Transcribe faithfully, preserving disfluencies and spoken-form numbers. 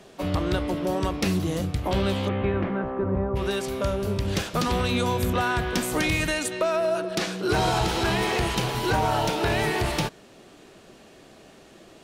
I never wanna be dead. Only forgiveness can heal this hurt, and only your fly can free this bird. Love me, love me.